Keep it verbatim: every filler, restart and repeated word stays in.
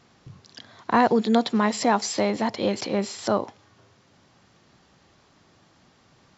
I would not myself say that it is so.